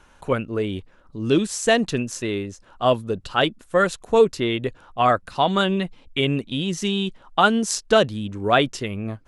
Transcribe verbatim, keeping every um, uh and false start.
Consequently, loose sentences of the type first quoted are common in easy, unstudied writing.